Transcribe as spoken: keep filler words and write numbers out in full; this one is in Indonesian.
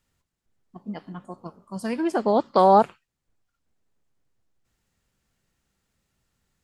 tapi nggak pernah kotor. Kalau sakit bisa kotor.